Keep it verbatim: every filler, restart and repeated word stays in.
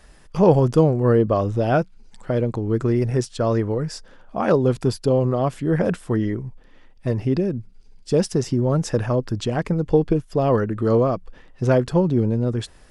Oh, don't worry about that, cried Uncle Wiggily in his jolly voice. I'll lift the stone off your head for you. And he did, just as he once had helped a Jack-in-the-Pulpit flower to grow up, as I've told you in another story.